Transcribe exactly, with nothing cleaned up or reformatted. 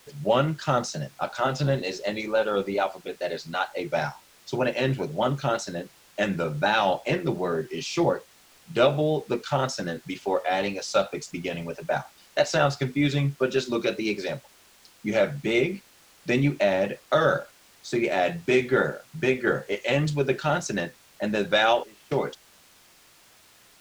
one consonant. A consonant is any letter of the alphabet that is not a vowel. So when it ends with one consonant and the vowel in the word is short, double the consonant before adding a suffix beginning with a vowel. That sounds confusing, but just look at the example. You have big, then you add er. So you add bigger, bigger. It ends with a consonant and the vowel is short.